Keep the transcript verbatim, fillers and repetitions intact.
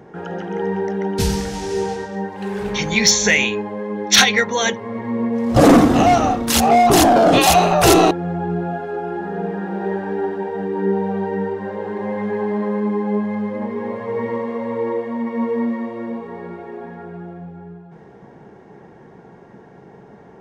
Can you say tiger blood?